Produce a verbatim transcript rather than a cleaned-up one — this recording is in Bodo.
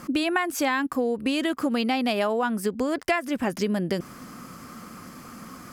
बे मानसिया आंखौ बे रोखोमै नायनायाव आं जोबोद गाज्रि फाज्रि मोनदों।